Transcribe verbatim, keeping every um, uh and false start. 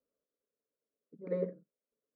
ليه؟